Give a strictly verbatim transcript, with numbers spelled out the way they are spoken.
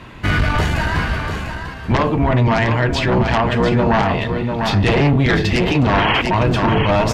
Well, good morning, Lionhearts. Jerome Powell, Jordan the Lion. Today we are taking off on a tour bus